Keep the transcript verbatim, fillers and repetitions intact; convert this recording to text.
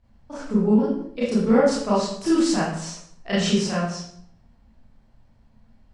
Ask the woman if the birds cost two cents, and she said,